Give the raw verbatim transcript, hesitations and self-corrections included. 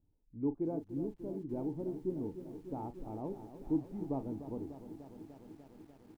লোকেরা গৃহস্থালির ব্যবহারের জন্য চা ছাড়াও সবজির বাগান করে।